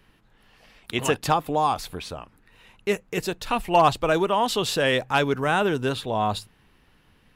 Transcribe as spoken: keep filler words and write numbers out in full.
It's a tough loss for some. It, it's a tough loss, but I would also say I would rather this loss